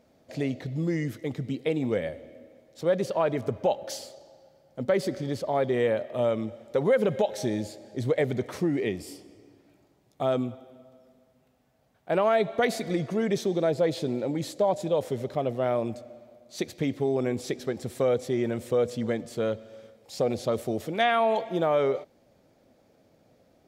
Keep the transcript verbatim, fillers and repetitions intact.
could move and could be anywhere. So we had this idea of the box. And basically this idea um, that wherever the box is, is wherever the crew is. Um, and I basically grew this organization, and we started off with a kind of around six people, and then six went to thirty, and then thirty went to so on and so forth. And now, you know,